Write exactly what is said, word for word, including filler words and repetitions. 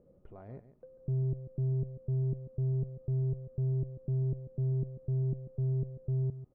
Play it.